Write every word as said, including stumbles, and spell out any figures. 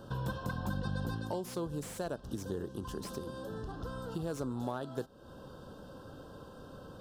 Also, his setup is very interesting. He has a mic that